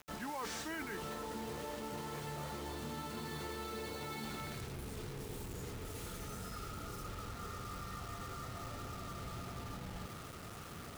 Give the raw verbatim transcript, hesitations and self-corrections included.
You are finished!